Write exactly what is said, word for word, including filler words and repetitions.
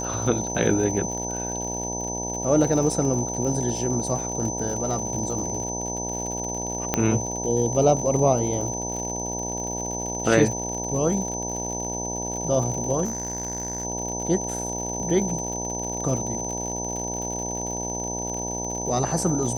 حاجة زي كده. اقول لك انا مثلا لما كنت بنزل الجيم صح كنت بلعب بنظام ايه؟ امم كنت بلعب اربع ايام شيست، ايوه تراي، ظهر، باي، كتف، رجل، كارديو، وعلى حسب الاسبوع